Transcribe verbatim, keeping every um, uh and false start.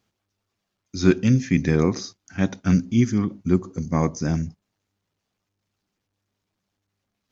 The infidels had an evil look about them.